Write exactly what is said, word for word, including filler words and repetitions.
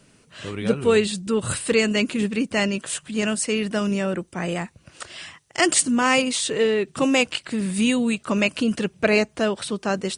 Obrigado. Depois do referendo em que os britânicos escolheram sair da União Europeia. Antes de mais, como é que viu e como é que interpreta o resultado deste